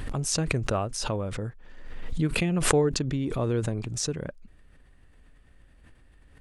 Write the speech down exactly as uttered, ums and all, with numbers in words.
On second thoughts, however, you can't afford to be other than considerate.